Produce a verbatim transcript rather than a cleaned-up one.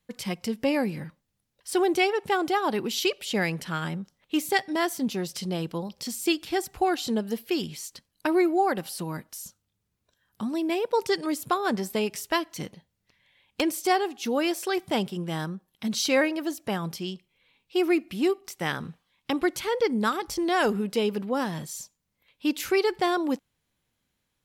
protective barrier. So when David found out it was sheep shearing time, he sent messengers to Nabal to seek his portion of the feast, a reward of sorts. Only Nabal didn't respond as they expected. Instead of joyously thanking them and sharing of his bounty, he rebuked them and pretended not to know who David was. He treated them with